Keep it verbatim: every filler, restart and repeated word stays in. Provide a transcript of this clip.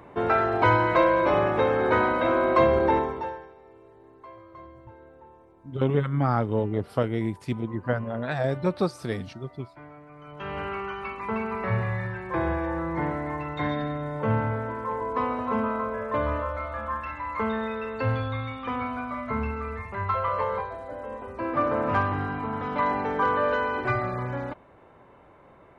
Dove lui è mago che fa che il tipo difende. Eh, Doctor Strange, Doctor Strange.